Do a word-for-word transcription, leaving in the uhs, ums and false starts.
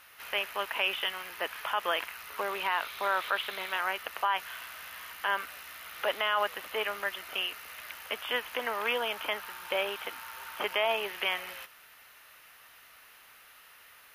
safe location that's public, where we have where our First Amendment rights apply. Um, but now with the state of emergency, it's just been a really intensive day. To, today has been